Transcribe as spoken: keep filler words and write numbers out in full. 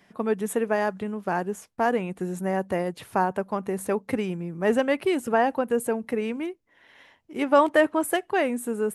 Como eu disse, ele vai abrindo vários parênteses, né? Até de fato acontecer o crime. Mas é meio que isso, vai acontecer um crime e vão ter consequências,